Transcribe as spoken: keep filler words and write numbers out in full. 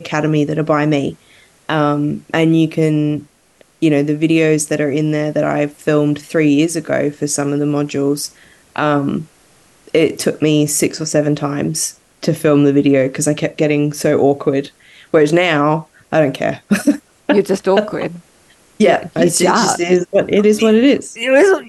Academy that are by me. Um, and you can, you know, the videos that are in there that I filmed three years ago for some of the modules, um, it took me six or seven times to film the video because I kept getting so awkward. Whereas now, I don't care. You're just awkward. Yeah, it just is what it is. What it is. It is